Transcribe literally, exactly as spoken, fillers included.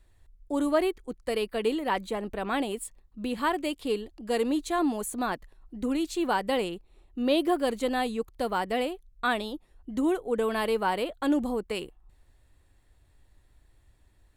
उर्वरित उत्तरेकडील राज्यांप्रमाणेच बिहारदेखील गरमीच्या मोसमात धुळीची वादळे, मेघगर्जनायुक्त वादळे आणि धूळ उडवणारे वारे अनुभवते.